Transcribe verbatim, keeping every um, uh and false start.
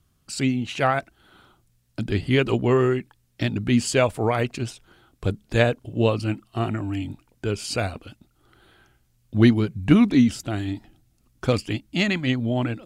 vaccine shot, to hear the word, and to be self-righteous, but that wasn't honoring the Sabbath. We would do these things because the enemy wanted